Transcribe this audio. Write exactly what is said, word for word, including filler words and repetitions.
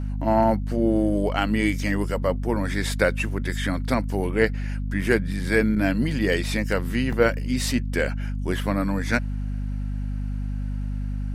pour Américains qui capable prolonger statut protection temporaire plusieurs dizaines de milliers d'Haïtiens qui vivent ici. Correspondant Jean